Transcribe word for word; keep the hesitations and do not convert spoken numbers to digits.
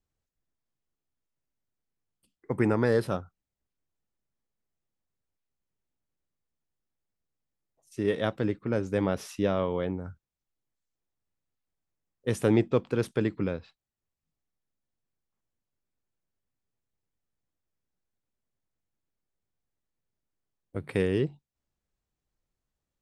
Opíname de esa. Sí, esa película es demasiado buena. Está en mi top tres películas. Ok.